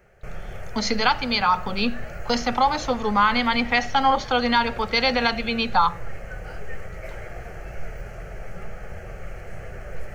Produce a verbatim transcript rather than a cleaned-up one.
Considerati miracoli, queste prove sovrumane manifestano lo straordinario potere della divinità.